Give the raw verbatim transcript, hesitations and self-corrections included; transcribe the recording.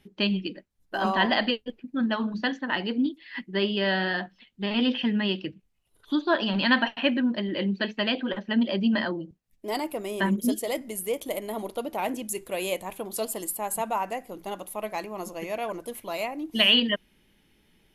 التاني كده بقى اه. متعلقة بيه، خصوصا لو المسلسل عجبني، زي آه، ليالي الحلمية كده. خصوصا يعني أنا بحب الم- المسلسلات والأفلام القديمة قوي. انا كمان فاهمين. المسلسلات بالذات لانها مرتبطه عندي بذكريات. عارفه مسلسل الساعه سبعة ده كنت انا بتفرج عليه وانا صغيره وانا طفله يعني. العيلة.